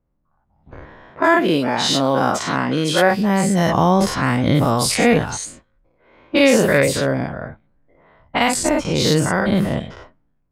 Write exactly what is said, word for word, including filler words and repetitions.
Party rational time is recognized that all time involves trade-offs. Here's the phrase to remember. Expectations are infinite.